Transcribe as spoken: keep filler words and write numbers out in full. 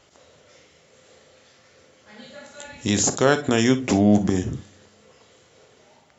искать на ютубе